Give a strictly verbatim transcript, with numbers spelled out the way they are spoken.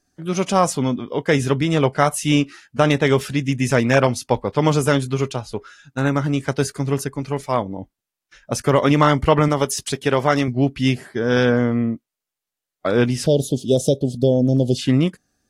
Dużo czasu, no okej, okay, zrobienie lokacji, danie tego trzy D designerom, spoko, to może zająć dużo czasu, no, ale mechanika to jest kontrol C, kontrol V, no. A skoro oni mają problem nawet z przekierowaniem głupich yy, resursów i asetów do, na nowy silnik,